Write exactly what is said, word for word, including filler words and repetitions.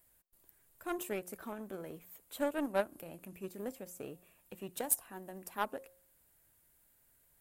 Contrary to common belief, children won't gain computer literacy if you just hand them tablet